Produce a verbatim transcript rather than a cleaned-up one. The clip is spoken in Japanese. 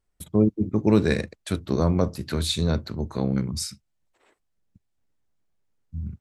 そういうところでちょっと頑張っていってほしいなって僕は思います。うん